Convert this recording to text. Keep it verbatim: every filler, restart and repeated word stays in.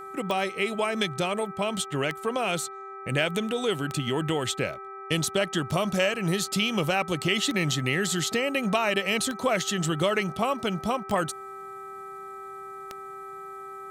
to buy A Y McDonald pumps direct from us and have them delivered to your doorstep. Inspector Pumphead and his team of application engineers are standing by to answer questions regarding pump and pump parts